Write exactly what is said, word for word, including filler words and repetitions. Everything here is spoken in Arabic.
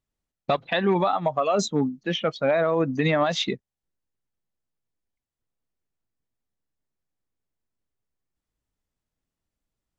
طب حلو بقى، ما خلاص وبتشرب سجاير اهو، الدنيا ماشية.